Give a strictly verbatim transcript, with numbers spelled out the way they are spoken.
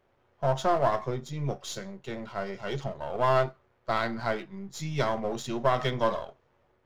學生話佢知木城徑係喺銅鑼灣，但係唔知有冇小巴經嗰度。